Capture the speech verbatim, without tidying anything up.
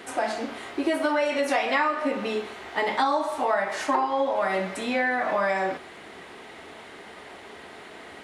question, because the way it is right now, it could be an elf or a troll or a deer or a